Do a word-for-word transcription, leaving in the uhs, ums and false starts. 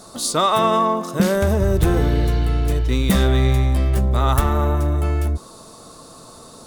صاخر